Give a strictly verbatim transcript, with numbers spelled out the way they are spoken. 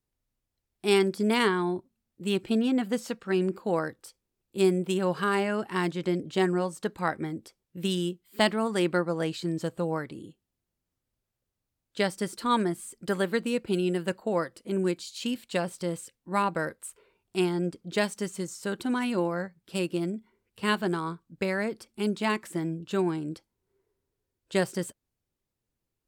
And now, the opinion of the Supreme Court in the Ohio Adjutant General's Department v. Federal Labor Relations Authority. Justice Thomas delivered the opinion of the court in which Chief Justice Roberts and Justices Sotomayor, Kagan, Kavanaugh, Barrett, and Jackson joined. Justice